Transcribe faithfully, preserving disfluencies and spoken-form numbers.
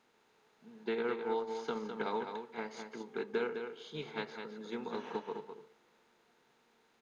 There was some doubt as to whether he has consumed alcohol.